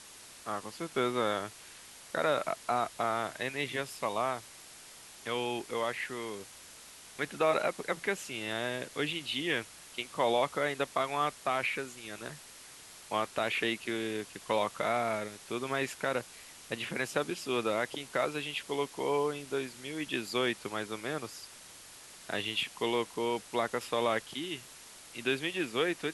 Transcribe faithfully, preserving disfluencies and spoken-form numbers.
Ah, com certeza. É. Cara, a, a, a energia solar, eu, eu acho muito da hora. É, por- é porque assim, é, hoje em dia, quem coloca ainda paga uma taxazinha, né? Uma taxa aí que, que colocaram e tudo, mas, cara, a diferença é absurda. Aqui em casa a gente colocou em dois mil e dezoito, mais ou menos. A gente colocou placa solar aqui em dois mil e dezoito.